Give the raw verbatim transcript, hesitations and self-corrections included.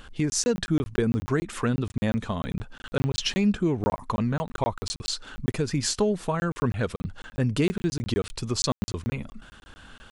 He is said to have been the great friend of mankind, and was chained to a rock on Mount Caucasus because he stole fire from heaven and gave it as a gift to the sons of man.